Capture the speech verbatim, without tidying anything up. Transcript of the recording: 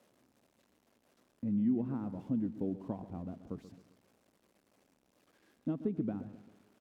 and you will have a hundredfold crop out of that person. Now think about it.